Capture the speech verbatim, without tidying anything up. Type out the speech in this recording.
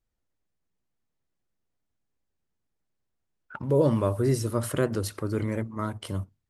Bomba, così se fa freddo si può dormire in macchina.